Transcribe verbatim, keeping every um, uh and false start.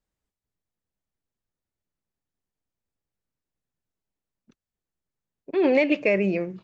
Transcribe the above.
مم، نيلي كريم.